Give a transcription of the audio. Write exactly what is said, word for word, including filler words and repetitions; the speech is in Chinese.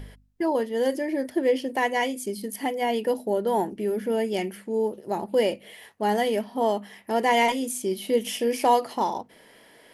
就我觉得，就是特别是大家一起去参加一个活动，比如说演出晚会，完了以后，然后大家一起去吃烧烤，